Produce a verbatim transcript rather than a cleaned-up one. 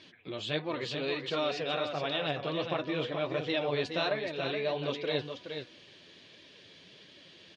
Lo sé porque se lo he dicho a Segarra esta mañana, de todos los partidos que me ofrecía Movistar, en la Liga uno dos tres